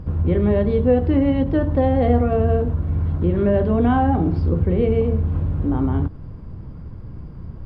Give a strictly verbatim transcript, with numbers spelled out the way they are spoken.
Il me dit veux-tu te taire, il me donna un soufflet, maman.